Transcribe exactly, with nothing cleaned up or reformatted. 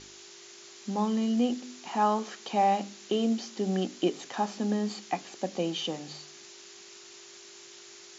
Molnylcke Health Care aims to meet its customers' expectations.